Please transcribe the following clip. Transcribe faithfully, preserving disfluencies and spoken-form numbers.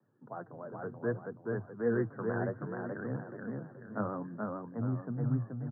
black and white. This, this, this very traumatic, traumatic experience. Um, um, and you submit, and you submit.